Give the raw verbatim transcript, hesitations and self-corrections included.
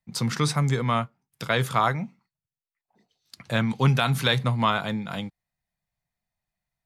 zum Schluss haben wir immer drei Fragen ähm, und dann vielleicht nochmal ein, ein